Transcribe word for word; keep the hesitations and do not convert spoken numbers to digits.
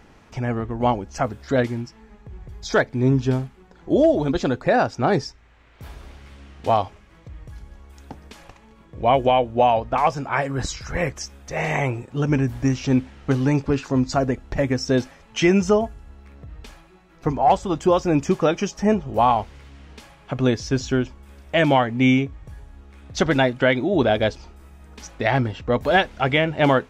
Can ever go wrong with Type of Dragons. Strike Ninja. Ooh, Ambition of Chaos. Nice. Wow. Wow, wow, wow. That was an I Restrict. Dang. Limited edition. Relinquished from side deck Pegasus. Jinzo. From also the two thousand two Collector's Tin. Wow. Hyperblade Sisters. M R D. Super Night Dragon. Ooh, that guy's damaged, bro. But again, M R